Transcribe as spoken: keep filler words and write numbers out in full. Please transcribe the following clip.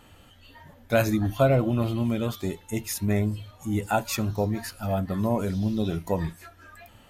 Tras dibujar algunos números de X-Men y Action Comics, abandonó el mundo del cómic.